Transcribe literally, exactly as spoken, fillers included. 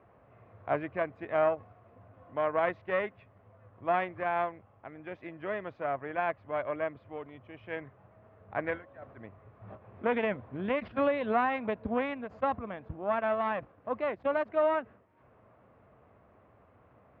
As you can tell, my race gauge, lying down and just enjoying myself, relaxed by Olymp Sport Nutrition, and they look after me. Look at him, literally lying between the supplements. What a life. Okay, so let's go on.